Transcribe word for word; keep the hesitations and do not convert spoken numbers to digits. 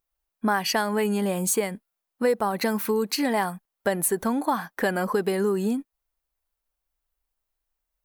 马上为您连线。为保证服务质量，本次通话可能会被录音。